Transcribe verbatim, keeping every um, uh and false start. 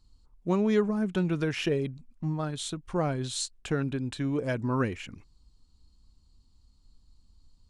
When we arrived under their shade, my surprise turned into admiration.